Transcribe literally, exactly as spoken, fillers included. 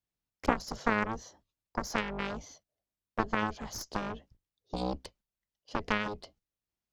dros y ffordd, gwasanaeth, byddai'r rhestr, hyd, llygaid.